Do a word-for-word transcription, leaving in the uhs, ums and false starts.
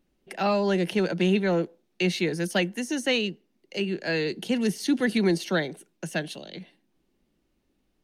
oh, like a kid with behavioral issues. It's like, this is a, a, a kid with superhuman strength, essentially.